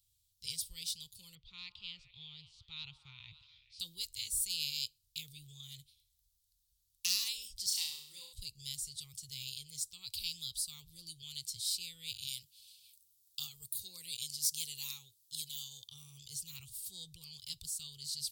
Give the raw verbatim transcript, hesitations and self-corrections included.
the Inspirational Corner podcast on Spotify. So with that said, everyone, I just have a real quick message on today, and this thought came up, so I really wanted to share it and uh, record it and just get it out. You know, um, it's not a full-blown episode. It's just